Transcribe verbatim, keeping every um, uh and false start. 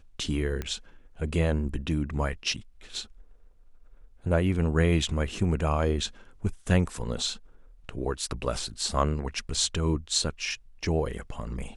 Tears again bedewed my cheeks, and I even raised my humid eyes with thankfulness towards the blessed sun which bestowed such joy upon me.